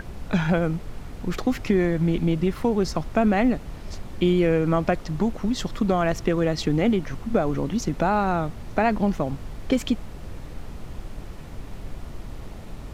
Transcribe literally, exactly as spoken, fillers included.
euh, où je trouve que mes, mes défauts ressortent pas mal et euh, m'impactent beaucoup, surtout dans l'aspect relationnel. Et du coup, bah, aujourd'hui, c'est pas, pas la grande forme. Qu'est-ce qui